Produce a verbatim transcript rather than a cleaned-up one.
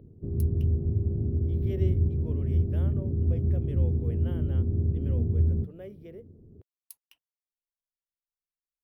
igĩrĩ igũrũ rĩa ithano maita mĩrongo ĩnana nĩ mĩrongo ĩtatũ na igĩrĩ.